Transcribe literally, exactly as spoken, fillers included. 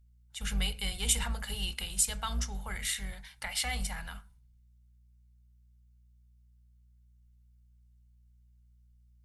就是没呃，也许他们可以给一些帮助，或者是改善一下呢？